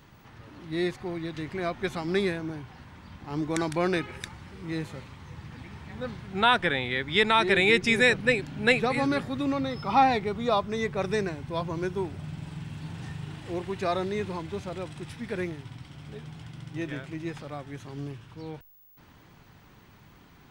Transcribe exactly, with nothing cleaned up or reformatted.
ये इसको ये देख लें, आपके सामने ही है। मैं I am gonna burn it. ये सर ना करेंगे, ये ना करेंगे चीज़ें नहीं नहीं। जब हमें खुद उन्होंने कहा है कि भाई आपने ये कर देना है, तो आप हमें तो और कुछ चारा नहीं है, तो हम तो सर अब कुछ भी करेंगे। ये देख लीजिए सर आपके सामने को।